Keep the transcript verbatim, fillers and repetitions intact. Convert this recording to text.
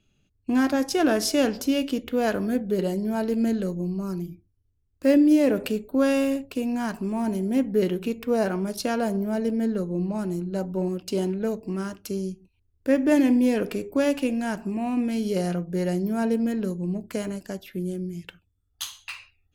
Ngat acel acel tye ki twero me bedo anywali me lobo moni. Pe myero kikwer ki ngat moni me bedo ki twero macalo anywali me lobo moni labongo tyen lok ma atir. Pe bene myero kikwer ki ngat mo me yero bedo anywali me lobo mukene ka cwinye mito.